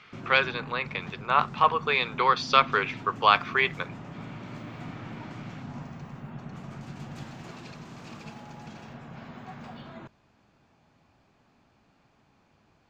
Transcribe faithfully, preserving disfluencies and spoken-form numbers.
President Lincoln did not publicly endorse suffrage for black freedmen.